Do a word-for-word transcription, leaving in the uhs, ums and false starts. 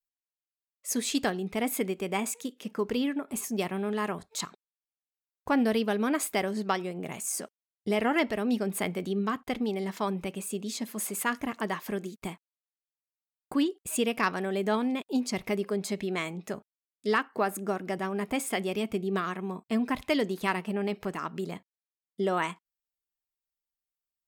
Suscitò l'interesse dei tedeschi che coprirono e studiarono la roccia. Quando arrivo al monastero sbaglio ingresso. L'errore però mi consente di imbattermi nella fonte che si dice fosse sacra ad Afrodite. Qui si recavano le donne in cerca di concepimento. L'acqua sgorga da una testa di ariete di marmo e un cartello dichiara che non è potabile. Lo è.